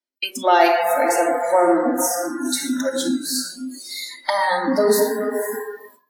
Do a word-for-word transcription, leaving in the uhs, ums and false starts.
like, for example, hormones which we produce. And those